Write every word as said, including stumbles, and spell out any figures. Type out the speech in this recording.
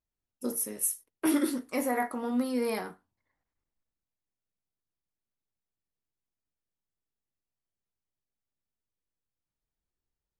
Entonces, esa era como mi idea.